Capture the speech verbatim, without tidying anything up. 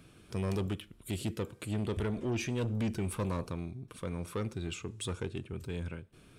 Это надо быть каким-то, каким-то прям очень отбитым фанатом Final Fantasy, чтобы захотеть в это играть.